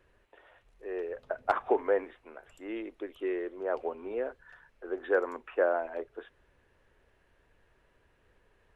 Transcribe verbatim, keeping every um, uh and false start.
ε, αγχωμένοι στην αρχή, υπήρχε μια αγωνία, δεν ξέραμε ποια έκθεση